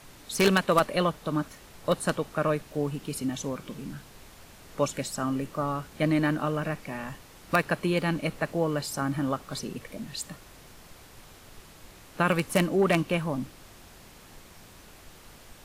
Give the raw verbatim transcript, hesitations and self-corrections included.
Silmät ovat elottomat, otsatukka roikkuu hikisinä suortuvina. Poskessa on likaa ja nenän alla räkää, vaikka tiedän, että kuollessaan hän lakkasi itkemästä. Tarvitsen uuden kehon.